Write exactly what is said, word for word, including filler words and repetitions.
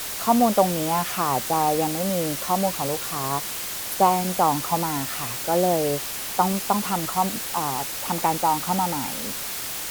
ข้อมูลตรงนี้อะค่ะจะยังไม่มีข้อมูลของลูกค้าแจ้งจองเข้ามาค่ะก็เลยต้องต้องทำข้อเอ่อทำการจองเข้ามาใหม่